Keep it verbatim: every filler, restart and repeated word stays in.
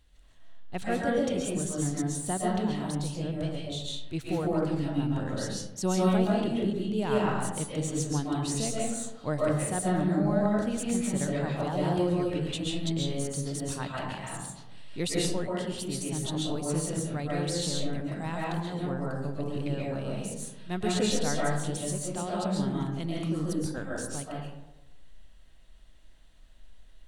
I've heard that it takes listeners seven times to hit a pitch before becoming members, so I invite you to beat the odds if this is one through six, or if it's seven or more. Please consider how valuable your patronage is to this podcast. Your support keeps the essential voices of writers sharing their craft and their work over the airwaves. Membership starts at just six dollars a month and includes perks like